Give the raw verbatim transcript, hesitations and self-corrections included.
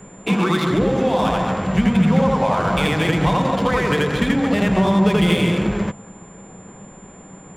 Increase worldwide. Do your part and make public transit to and from the game.